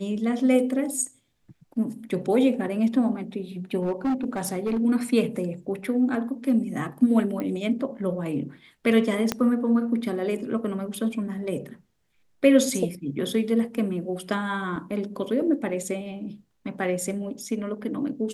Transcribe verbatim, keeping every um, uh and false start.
y las letras, mm, yo puedo llegar en este momento y yo veo que en tu casa hay alguna fiesta y escucho un- algo que me da como el movimiento, lo bailo. Pero ya después me pongo a escuchar la letra, lo que no me gustan son las letras. Pero sí, Sí. sí, yo soy de las que me gusta el corrido, me parece, me parece muy, sino lo que no me gusta.